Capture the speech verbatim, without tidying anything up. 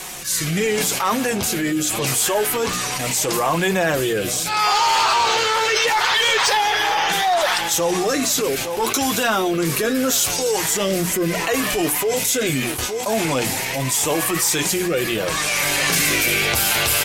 News and interviews from Salford and surrounding areas. Oh, yeah, so lace up, buckle down and get in the Sports Zone from April fourteenth, only on Salford City Radio.